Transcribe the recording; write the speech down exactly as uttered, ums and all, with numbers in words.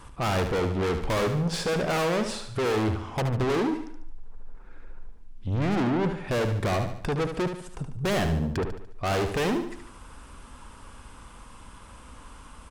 "I beg your pardon," said Alice, very humbly. "You had got to the fifth bend, I think?"